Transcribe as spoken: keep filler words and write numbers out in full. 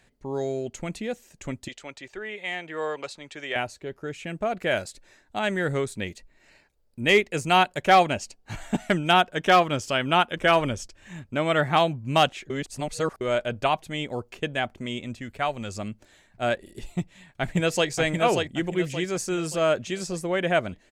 April twentieth, twenty twenty-three, and you're listening to the Ask a Christian podcast. I'm your host, Nate. Nate is not a Calvinist. I'm not a Calvinist. I'm not a Calvinist. No matter how much who uh, adopt me or kidnapped me into Calvinism, uh, I mean that's like saying, I mean, that's oh, like you I believe Jesus like, is uh, Jesus is the way to heaven.